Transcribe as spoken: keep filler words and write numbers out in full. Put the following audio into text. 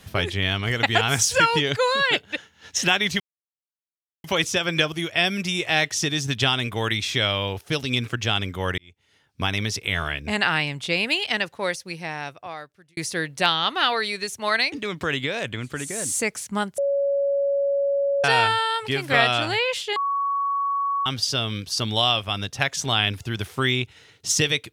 By Jam. I got to be honest so with you. Good. It's ninety-two point seven W M D X. It is the John and Gordy Show. Filling in for John and Gordy. My name is Aaron. And I am Jamie. And of course, we have our producer, Dom. How are you this morning? Doing pretty good. Doing pretty good. Six months. Dom, uh, give, congratulations. Uh, um, some, some love on the text line through the free Civic